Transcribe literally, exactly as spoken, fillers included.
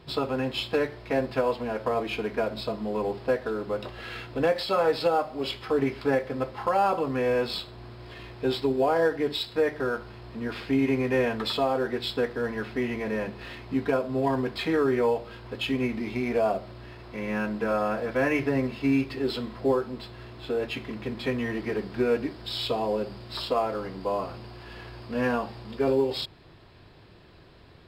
of an inch thick. Ken tells me I probably should have gotten something a little thicker, but the next size up was pretty thick, and the problem is as the wire gets thicker and you're feeding it in, the solder gets thicker and you're feeding it in, you've got more material that you need to heat up. And uh, if anything, heat is important so that you can continue to get a good solid soldering bond. Now, I've got a little